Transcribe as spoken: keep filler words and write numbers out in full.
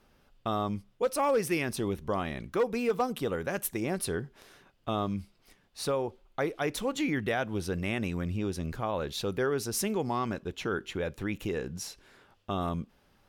Um, what's always the answer with Brian? Go be avuncular. That's the answer. Um, so I, I told you your dad was a nanny when he was in college. So there was a single mom at the church who had three kids. Um,